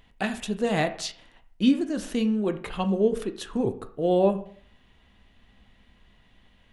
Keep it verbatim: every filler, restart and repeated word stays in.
After that, either the thing would come off its hook or